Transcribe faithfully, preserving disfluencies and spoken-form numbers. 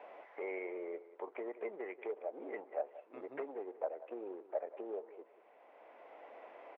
eh, porque depende de qué herramientas, uh-huh. depende de para qué, para qué objetivo.